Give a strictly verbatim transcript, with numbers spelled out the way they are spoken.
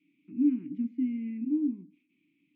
まあ、女性も